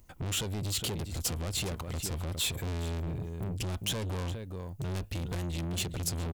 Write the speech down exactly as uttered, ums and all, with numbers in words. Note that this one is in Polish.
Muszę wiedzieć, kiedy pracować, jak pracować, dlaczego lepiej będzie mi się pracowało